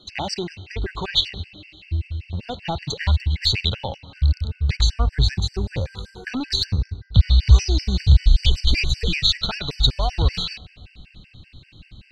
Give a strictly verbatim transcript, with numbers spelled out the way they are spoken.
asking a bigger question. What happens after you say it all? The star presents the way. Coming soon. Hey, Kids in Chicago tomorrow.